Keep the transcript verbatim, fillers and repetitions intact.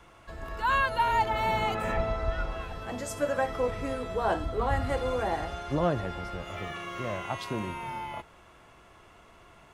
Go Lionheads! And just for the record, who won? Lionhead or Air? Lionhead, wasn't it? I think. Yeah, absolutely.